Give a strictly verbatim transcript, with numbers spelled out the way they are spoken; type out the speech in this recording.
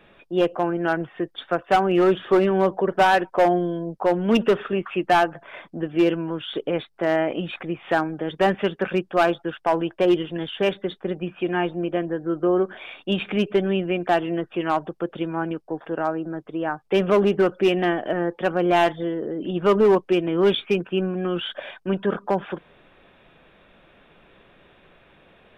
e é com enorme satisfação, e hoje foi um acordar com, com muita felicidade de vermos esta inscrição das danças de rituais dos pauliteiros nas festas tradicionais de Miranda do Douro, inscrita no Inventário Nacional do Património Cultural e Material. Tem valido a pena uh, trabalhar uh, e valeu a pena. Hoje sentimos-nos muito reconfortados